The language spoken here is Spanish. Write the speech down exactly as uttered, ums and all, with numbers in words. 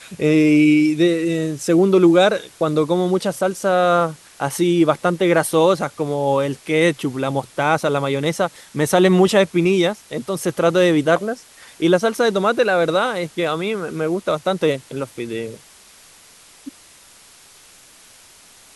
Eh, y de, en segundo lugar, cuando como muchas salsas así bastante grasosas como el ketchup, la mostaza, la mayonesa, me salen muchas espinillas, entonces trato de evitarlas. Y la salsa de tomate, la verdad, es que a mí me me gusta bastante en los fideos.